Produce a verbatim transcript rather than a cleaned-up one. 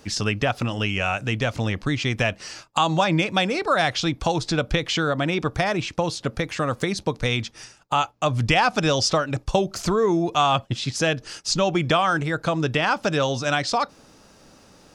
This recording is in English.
So they definitely uh, they definitely appreciate that. Um, my na- my neighbor actually posted a picture. My neighbor Patty, she posted a picture on her Facebook page uh, of daffodils starting to poke through. Uh, she said, "Snow be darned, here come the daffodils." And I saw